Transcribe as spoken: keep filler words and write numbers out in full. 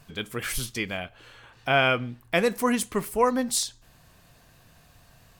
did for Christina. Um, and then for his performance,